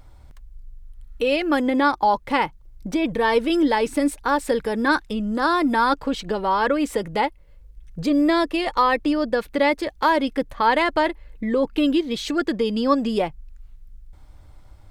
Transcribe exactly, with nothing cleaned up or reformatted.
एह् मन्नना औखा ऐ जे ड्राइविंग लाइसैंस हासल करना इन्ना नाखुशगवार होई सकदा ऐ जिन्ना के आरटीओ दफतरै च हर इक थाह्‌रै पर लोकें गी रिश्वत देनी होंदी ऐ।